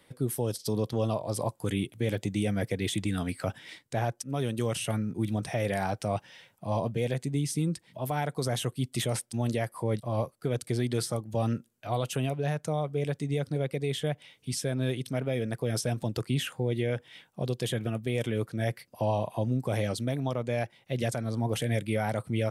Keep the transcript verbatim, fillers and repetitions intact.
folytatódott volna az akkori bérleti díj emelkedési dinamika. Tehát nagyon gyorsan úgymond helyreállt a, a bérleti díjszint. A várakozások itt is azt mondják, hogy a következő időszakban alacsonyabb lehet a bérleti díjak növekedése, hiszen itt már bejönnek olyan szempontok is, hogy adott esetben a bérlőknek a, a munkahely az megmarad, de egyáltalán az magas energiaárak miatt